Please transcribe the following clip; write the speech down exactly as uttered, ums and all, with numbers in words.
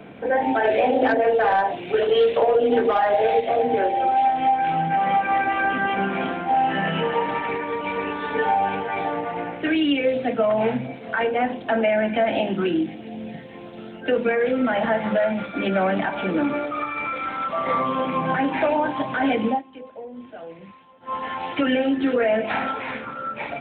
Unless like any other fast would lead only to violence and guilt. Three years ago, I left America and Greece to bury my husband, Ninoy Aquino. I thought I had left it also to lay to rest